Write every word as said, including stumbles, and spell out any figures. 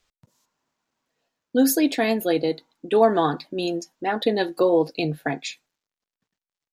Loosely translated, Dormont means "mountain of gold" in French.